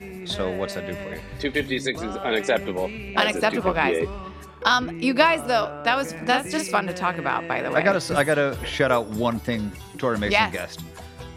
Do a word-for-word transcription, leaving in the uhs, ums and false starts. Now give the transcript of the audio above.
So what's that do for you? two fifty-six is unacceptable. Unacceptable, guys. Um, you guys, though, that was that's just fun to talk about, by the way. I gotta, I gotta shout out one thing to our amazing yes. guest.